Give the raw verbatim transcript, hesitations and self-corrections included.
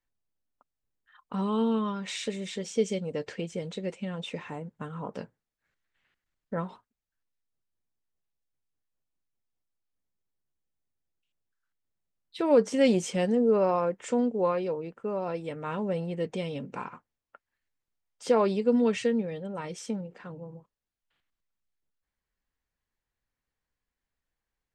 哦，是是是，谢谢你的推荐，这个听上去还蛮好的。然后就我记得以前那个中国有一个也蛮文艺的电影吧，叫《一个陌生女人的来信》，你看过吗？